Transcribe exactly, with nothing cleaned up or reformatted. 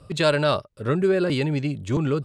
విచారణ రెండువేల ఎనిమిది జూన్లో.